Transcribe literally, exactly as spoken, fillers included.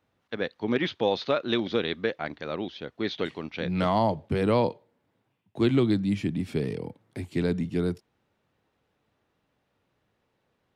E beh, come risposta le userebbe anche la Russia, questo è il concetto. No, però quello che dice Di Feo è che la dichiarazione